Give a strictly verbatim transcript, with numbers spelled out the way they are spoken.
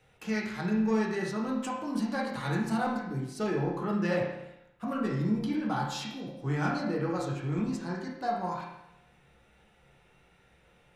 이렇게 가는 거에 대해서는 조금 생각이 다른 사람들도 있어요. 그런데 하물며 임기를 마치고 고향에 내려가서 조용히 살겠다고